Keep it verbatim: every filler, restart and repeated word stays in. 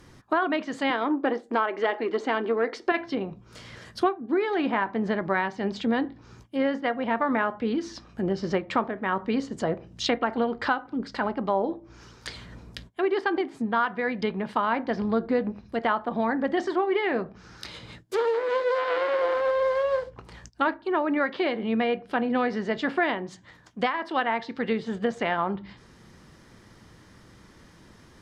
Well, it makes a sound, but it's not exactly the sound you were expecting. So what really happens in a brass instrument is that we have our mouthpiece, and this is a trumpet mouthpiece. It's a, shaped like a little cup, looks kind of like a bowl. And we do something that's not very dignified, doesn't look good without the horn, but this is what we do. Like, you know, when you were a kid and you made funny noises at your friends, that's what actually produces the sound